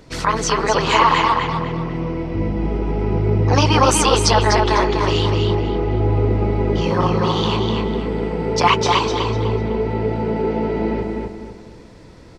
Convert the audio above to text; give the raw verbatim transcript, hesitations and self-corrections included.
Friends you really had. Maybe we'll see each other again, V. You, me, Jackie.